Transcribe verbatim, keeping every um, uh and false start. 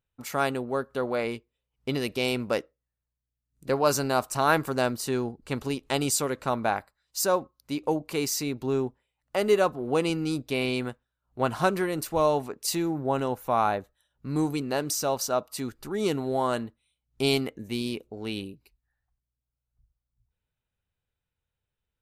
trying to work their way into the game, but there wasn't enough time for them to complete any sort of comeback. So the O K C Blue ended up winning the game one twelve to one oh five, moving themselves up to three and one in the league.